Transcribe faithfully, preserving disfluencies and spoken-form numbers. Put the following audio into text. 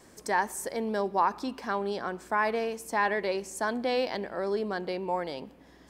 Deaths in Milwaukee County on Friday, Saturday, Sunday, and early Monday morning.